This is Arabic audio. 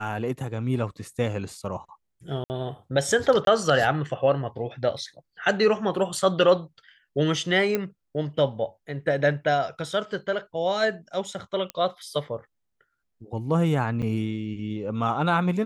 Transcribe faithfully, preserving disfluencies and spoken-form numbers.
لقيتها جميله وتستاهل الصراحه. اه بس انت بتهزر يا عم في حوار مطروح ده، اصلا حد يروح مطروح صد رد ومش نايم ومطبق؟ انت ده انت كسرت الثلاث قواعد، اوسخ ثلاث قواعد في السفر. والله يعني ما انا اعمل